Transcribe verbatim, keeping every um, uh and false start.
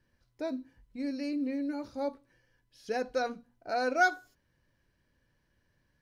dan jullie nu nog op. Zet hem eraf.